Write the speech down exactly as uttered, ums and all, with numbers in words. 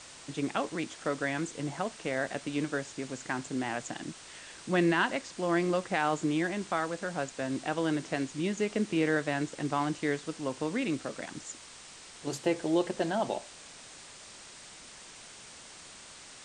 managing outreach programs in healthcare at the University of Wisconsin-Madison. When not exploring locales near and far with her husband, Evelyn attends music and theater events and volunteers with local reading programs. Let's take a look at the novel.